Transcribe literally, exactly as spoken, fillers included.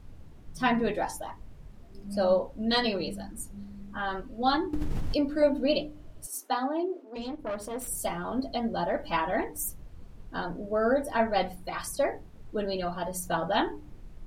Time to address that. So many reasons. Um, one, improved reading. Spelling reinforces sound and letter patterns. Um, words are read faster when we know how to spell them.